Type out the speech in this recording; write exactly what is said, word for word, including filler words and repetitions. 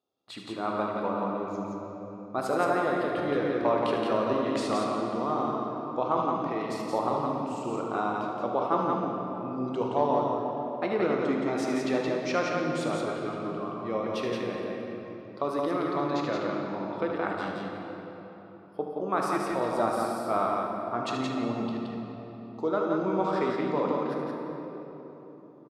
چی بود اولین بار گفت؟ مثلا اگر که توی پارک لاله یک ساعت بودم با همون پیس، با همون سرعت و با همون مود و حال اگه برم توی مسیر جدید شاید نیم ساعت بتونم بودم یا چه تازگی هم امتحانش کردم خیلی عجیبی. خب اون مسیر تازه است و همچنین مونگه. کلا عموم ما خیلی باریکه.